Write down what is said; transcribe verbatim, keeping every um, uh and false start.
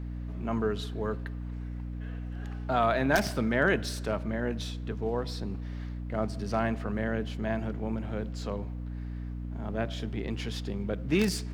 numbers work. Uh, and that's the marriage stuff, marriage, divorce, and God's design for marriage, manhood, womanhood. So uh, that should be interesting. But these